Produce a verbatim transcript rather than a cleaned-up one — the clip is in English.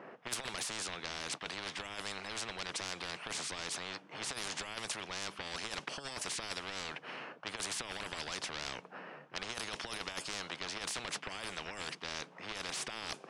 he was one of my seasonal guys, but he was driving, it was in the wintertime during Christmas lights, and he, he said he was driving through landfall. He had to pull off the side of the road because he saw one of our lights were out, and he had to go plug it back in because he had so much pride in the work that he had to stop